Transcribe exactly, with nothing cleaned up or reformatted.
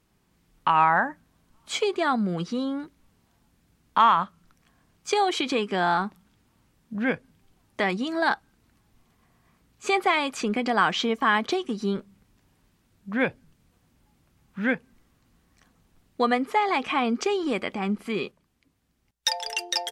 儿去掉母音啊，就是这个日的音了。现在请跟着老师发这个音日日。我们再来看这一页的单字